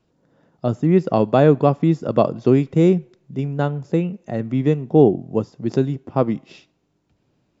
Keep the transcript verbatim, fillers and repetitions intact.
a series of biographies about Zoe Tay Lim Nang Seng and Vivien Goh was recently published